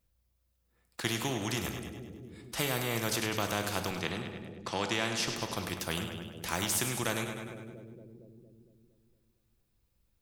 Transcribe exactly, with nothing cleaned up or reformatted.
그리고 우리는 태양의 에너지를 받아 가동되는 거대한 슈퍼컴퓨터인 다이슨구라는